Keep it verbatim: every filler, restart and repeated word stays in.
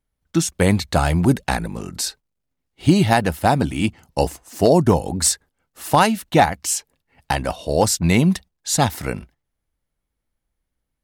to spend time with animals. He had a family of four dogs, five cats, and a horse named Saffron.